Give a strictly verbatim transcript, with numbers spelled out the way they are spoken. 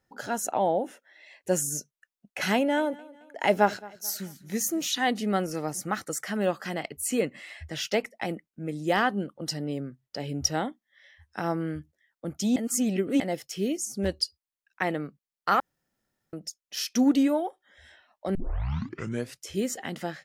krass auf, dass keiner einfach zu wissen scheint, wie man sowas macht. Das kann mir doch keiner erzählen. Da steckt ein Milliardenunternehmen dahinter. Ähm, und die N F Ts mit einem Studio und N F Ts einfach